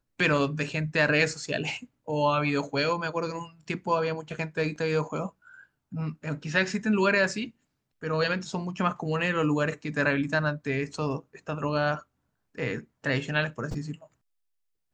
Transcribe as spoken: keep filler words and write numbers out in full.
pero de gente a redes sociales o a videojuegos. Me acuerdo que en un tiempo había mucha gente adicta a videojuegos. Mm, eh, Quizás existen lugares así, pero obviamente son mucho más comunes los lugares que te rehabilitan ante estos, estas drogas eh, tradicionales, por así decirlo.